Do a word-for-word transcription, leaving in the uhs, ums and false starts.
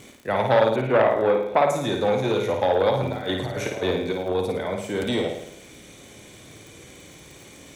然后就是我画自己的东西的时候，我有很大一块是要研究我怎么样去利用